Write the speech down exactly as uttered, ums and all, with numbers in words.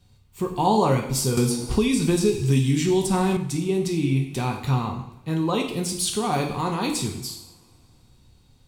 For all our episodes, please visit the usual time d n d dot com and like and subscribe on iTunes.